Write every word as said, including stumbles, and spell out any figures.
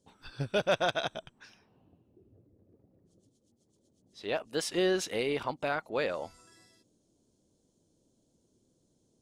So yeah, this is a humpback whale.